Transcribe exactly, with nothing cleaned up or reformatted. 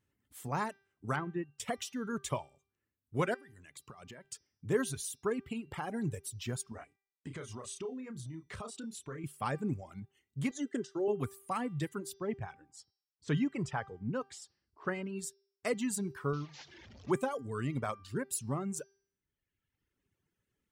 Flat, rounded, textured, or tall. Whatever your next project, there's a spray paint pattern that's just right. Because Rust-Oleum's new Custom Spray five in one gives you control with five different spray patterns. So you can tackle nooks, crannies, edges, and curves without worrying about drips, runs,